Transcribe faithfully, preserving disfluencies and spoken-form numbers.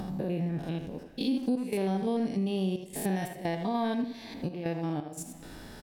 Itt Új-Zélandon négy szemeszter van, ugye van az